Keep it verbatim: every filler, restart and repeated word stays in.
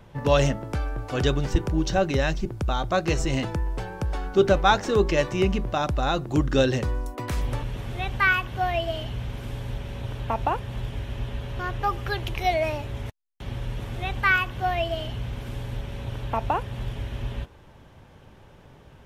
बॉयम। और जब उनसे पूछा गया कि पापा कैसे हैं, तो तपाक से वो कहती है कि पापा गुड गर्ल है। पापा पापा गुड गर्ल है। मैं पापा पापा